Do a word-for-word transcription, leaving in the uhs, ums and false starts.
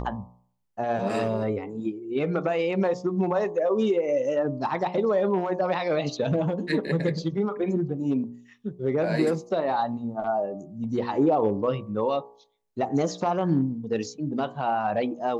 آه يعني يا اما بقى يا اما اسلوب مميز قوي آه، حاجه حلوه، يا اما مميز قوي حاجه وحشه. ما كانش فيه ما بين البنين بجد يا ايوه. اسطى يعني. آه، دي, دي حقيقه والله اللي هو لا، ناس فعلا مدرسين دماغها رايقه